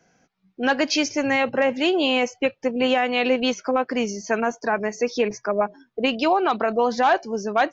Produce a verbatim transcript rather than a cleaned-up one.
Многочисленные проявления и аспекты влияния ливийского кризиса на страны Сахельского региона продолжают вызывать